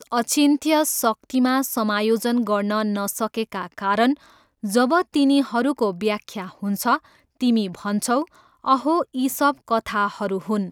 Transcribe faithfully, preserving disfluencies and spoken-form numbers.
अचिन्त्य शक्तिमा समायोजन गर्न नसकेका कारण जब तिनीहरूको व्याख्या हुन्छ, तिमी भन्छौ, अहो यी सब कथाहरू हुन्।